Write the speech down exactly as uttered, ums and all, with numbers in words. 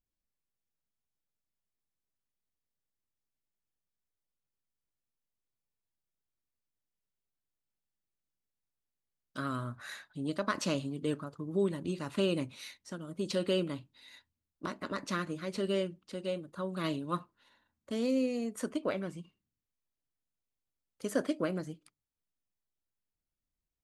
Ờ, hình như các bạn trẻ hình như đều có thú vui là đi cà phê này, sau đó thì chơi game này. Bạn các bạn trai thì hay chơi game, chơi game mà thâu ngày đúng không? Thế sở thích của em là gì? Thế sở thích của em là gì?